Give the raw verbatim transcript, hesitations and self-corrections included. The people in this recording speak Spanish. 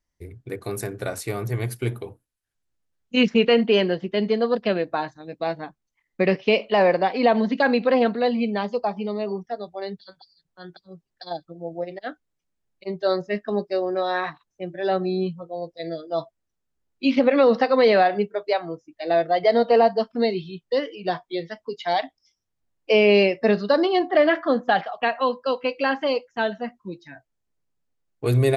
de concentración, ¿sí me explico? Sí, sí te entiendo, sí te entiendo porque me pasa, me pasa. Pero es que la verdad, y la música a mí, por ejemplo, en el gimnasio casi no me gusta, no ponen tanta, tanta música como buena. Entonces como que uno, ah, siempre lo mismo, como que no, no. Y siempre me gusta como llevar mi propia música. La verdad, ya noté las dos que me dijiste y las pienso escuchar. Eh, pero tú también entrenas con salsa. ¿O, ca- o- o qué clase de salsa escuchas? Pues mira,